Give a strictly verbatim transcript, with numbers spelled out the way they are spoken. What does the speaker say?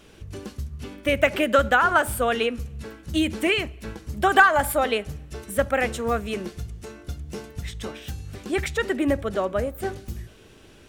Ти таки додала солі. І ти додала солі, заперечував він. Що ж, якщо тобі не подобається,